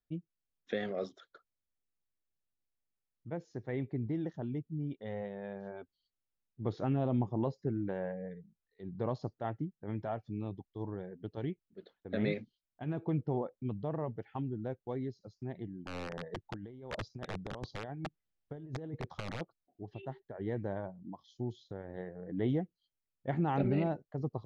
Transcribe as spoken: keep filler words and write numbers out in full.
فاهم قصدك. بس فيمكن دي اللي خلتني آه بص انا لما خلصت ال- الدراسه بتاعتي، تمام، انت عارف ان انا دكتور بيطري. بت- تمام. تمام. انا كنت و- متدرب الحمد لله كويس اثناء ال- الكليه واثناء الدراسه يعني. فلذلك اتخرجت وفتحت عياده مخصوص آه، ليا. احنا تمام. عندنا كذا